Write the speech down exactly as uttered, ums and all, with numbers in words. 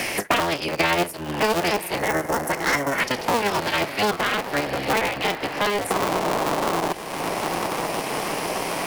I'll let you guys notice if everyone's like, I watch a tutorial and I feel bad for even wearing it because